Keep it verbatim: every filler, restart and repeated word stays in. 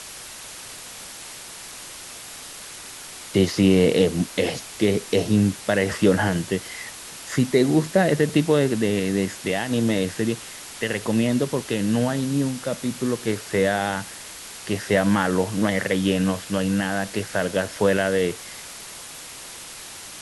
Sí, sí, es, es que es impresionante. Si te gusta ese tipo de, de, de, de anime, de serie, te recomiendo porque no hay ni un capítulo que sea, que sea malo, no hay rellenos, no hay nada que salga fuera